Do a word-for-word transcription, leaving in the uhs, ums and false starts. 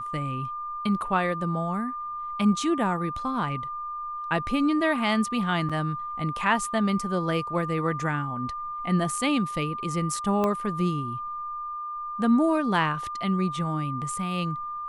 they?" inquired the Moor, and Judah replied, "I pinioned their hands behind them and cast them into the lake where they were drowned, and the same fate is in store for thee." The Moor laughed and rejoined, saying,